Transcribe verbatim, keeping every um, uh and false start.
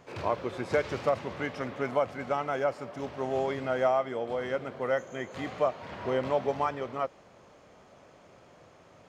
Ako se sjećaš, sad smo pričali pre dva, tri dana, ja sam ti upravo ovo i najavio. Ovo je jedna korektna ekipa koja je mnogo manje od nas.